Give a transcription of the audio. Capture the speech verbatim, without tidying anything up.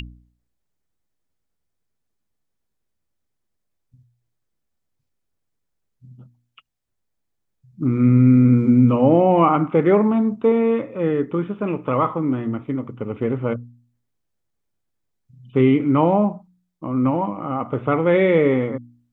Mm, no, anteriormente, eh, tú dices en los trabajos, me imagino que te refieres a... Sí, no, no, a pesar de